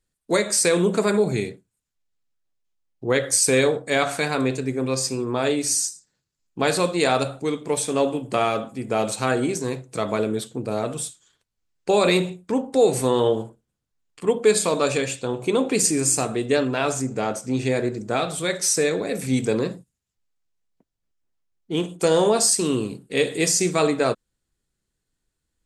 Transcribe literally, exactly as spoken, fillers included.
O Excel nunca vai morrer. O Excel é a ferramenta, digamos assim, mais, mais odiada pelo profissional do dado, de dados raiz, né? Que trabalha mesmo com dados. Porém, para o povão, para o pessoal da gestão que não precisa saber de análise de dados, de engenharia de dados, o Excel é vida, né? Então, assim, é- esse validador.